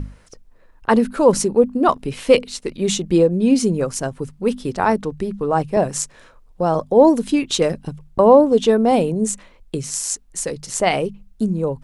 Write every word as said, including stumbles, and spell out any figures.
And of course it would not be fit that you should be amusing yourself with wicked idle people like us, while all the future of all the Germains is, so to say, in your